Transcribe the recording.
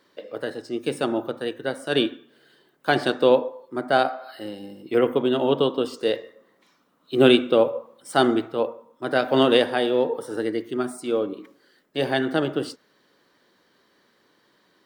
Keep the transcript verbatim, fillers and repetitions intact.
私たちに今朝もお語りくださり、感謝とまた、えー、喜びの応答として祈りと賛美とまたこの礼拝をお捧げできますように、礼拝のためとして